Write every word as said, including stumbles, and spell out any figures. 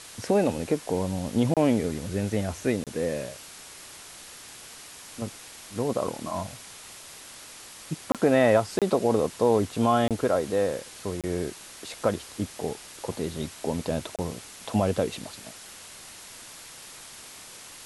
そういうのもね、結構あの日本よりも全然安いので、まどうだろうな。一泊ね、安いところだといちまんえんくらいで、そういうしっかりいっこ、コテージいっこみたいなところ泊まれたりしますね。